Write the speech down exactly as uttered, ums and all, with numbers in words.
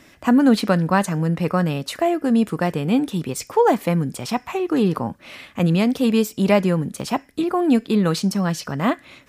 단문 오십 원과 장문 백 원의 추가 요금이 부과되는 케이비에스 Cool 에프엠 문자샵 팔구일공 아니면 케이비에스 이라디오 문자샵 일공육일로 신청하시거나